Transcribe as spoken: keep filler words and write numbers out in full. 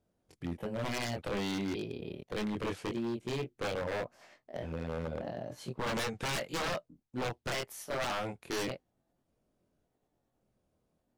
Spirited non è tra i, tra i miei preferiti, però eh, sicuramente io lo apprezzo anche